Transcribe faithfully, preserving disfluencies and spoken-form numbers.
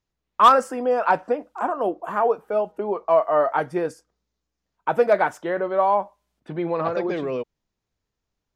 honestly, man, I think, I don't know how it fell through, or, or I just, I think I got scared of it all, to be one hundred I think with they you. Really,